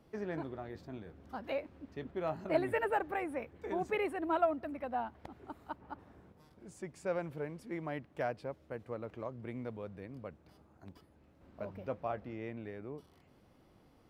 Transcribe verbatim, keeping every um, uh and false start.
ఎందుకు నాకు ఇష్టం లేదు. అదే చెప్పిరా తెలిసిన సర్ప్రైజే. ఊపిరి సినిమాలో ఉంటుంది కదా. Six seven friends we might catch up at twelve o'clock, bring the birthday in, but అంతే పెద్ద పార్టీ ఏం లేదు.